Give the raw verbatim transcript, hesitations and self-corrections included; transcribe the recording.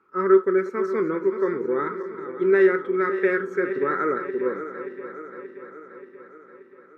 En reconnaissant son oncle comme roi, Inayatullah perd ses droits à la couronne.